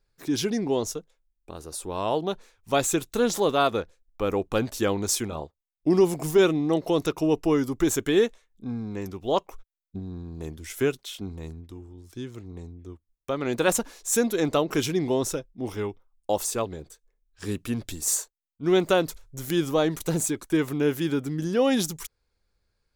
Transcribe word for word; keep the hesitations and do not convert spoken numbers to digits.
que a geringonça, paz à sua alma, vai ser transladada para o Panteão Nacional. O novo governo não conta com o apoio do P C P, nem do Bloco, nem dos Verdes, nem do Livre, nem do... Bem, mas não interessa, sendo então que a geringonça morreu oficialmente. Rip in peace. No entanto, devido à importância que teve na vida de milhões de portugueses,